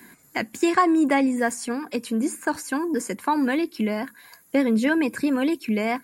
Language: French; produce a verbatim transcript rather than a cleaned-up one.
La pyramidalisation est une distorsion de cette forme moléculaire vers une géométrie moléculaire